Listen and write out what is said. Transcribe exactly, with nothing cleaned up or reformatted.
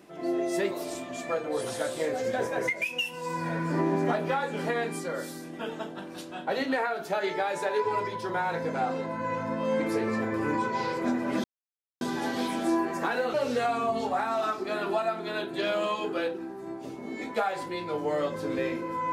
Say, spread the word. He's got cancer. I've got cancer. I didn't know how to tell you guys. I didn't want to be dramatic about it. Keep saying cancer. I don't know how I'm gonna, what I'm gonna do, but you guys mean the world to me.